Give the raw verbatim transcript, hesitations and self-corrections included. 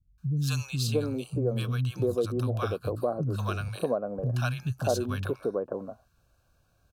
जोंनि सिगांनि बेबायदि मख'जाथाव बाहागोखौ खोमानांनाया थारैनो गोसो बायथावना।